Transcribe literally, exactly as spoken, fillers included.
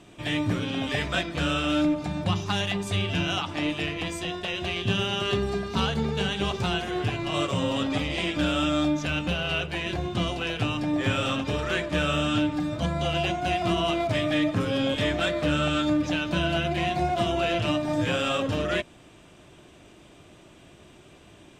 لكل مكان وحرق سلاحي لاستغلال حتى نحرر أراضينا. شباب الثورة يا بركان تطلق نار من كل مكان. شباب الثورة يا بركان.